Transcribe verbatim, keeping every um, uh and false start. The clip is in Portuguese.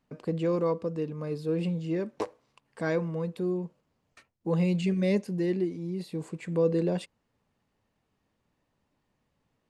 época de Europa dele, mas hoje em dia caiu muito o rendimento dele e isso, e o futebol dele, acho